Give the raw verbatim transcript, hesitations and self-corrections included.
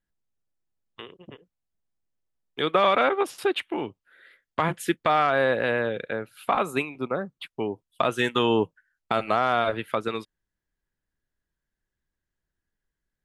Uhum. E o da hora é você, tipo, participar é, é- é fazendo, né? Tipo, fazendo a nave, fazendo os